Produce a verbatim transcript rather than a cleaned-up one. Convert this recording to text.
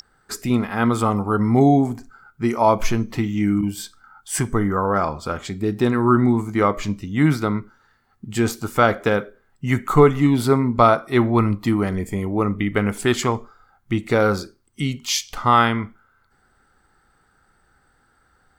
sixteen, Amazon removed the option to use super U R Ls. Actually, they didn't remove the option to use them, just the fact that you could use them, but it wouldn't do anything. It wouldn't be beneficial because each time